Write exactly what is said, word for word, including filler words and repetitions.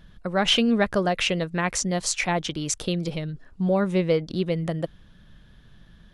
A rushing recollection of Maxineff's tragedies came to him, more vivid even than the